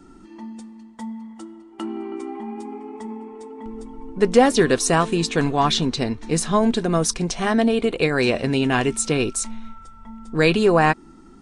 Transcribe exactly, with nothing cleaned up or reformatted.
The desert of southeastern Washington is home to the most contaminated area in the United States. Radioactive